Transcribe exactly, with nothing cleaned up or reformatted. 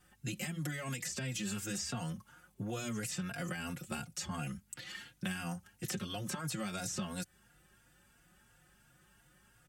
The embryonic stages of this song were written around that time. Now, it took a long time to write that song.